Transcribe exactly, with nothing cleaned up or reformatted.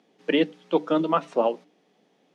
preto tocando uma flauta.